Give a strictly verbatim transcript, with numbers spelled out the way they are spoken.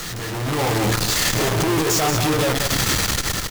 Oppure San Pietro